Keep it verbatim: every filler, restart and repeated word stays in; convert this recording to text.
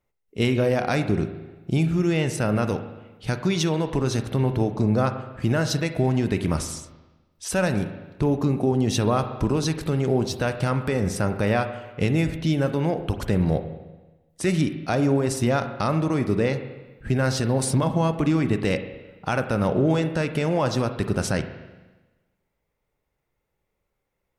映画やアイドル、インフルエンサーなどひゃく以上のプロジェクトのトークンがフィナンシェで購入できます。さらにトークン購入者はプロジェクトに応じたキャンペーン参加や エヌエフティー などの特典も。ぜひ iOS や Android でフィナンシェのスマホアプリを入れて新たな応援体験を味わってください。